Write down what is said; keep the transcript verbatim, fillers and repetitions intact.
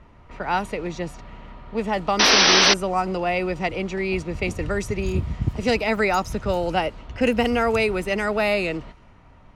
For us, it was just, we've had bumps and bruises along the way. We've had injuries. We've faced adversity. I feel like every obstacle that could have been in our way was in our way. And